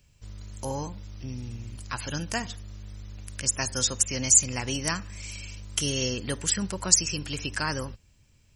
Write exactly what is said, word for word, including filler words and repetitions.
o mmm, afrontar. Estas dos opciones en la vida, que lo puse un poco así simplificado,